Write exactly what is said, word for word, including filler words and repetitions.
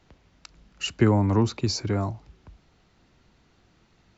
шпион русский сериал